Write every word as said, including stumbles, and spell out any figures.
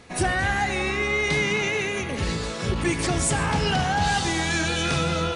Because I love